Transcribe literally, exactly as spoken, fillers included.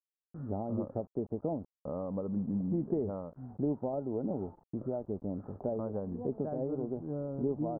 यहाँ ये छपते थे कौन मतलब चीते ल्यूपार्ड हुआ ना वो क्या कहते हैं उनको टाइगर एक तो टाइगर हो गया ल्यूपार्ड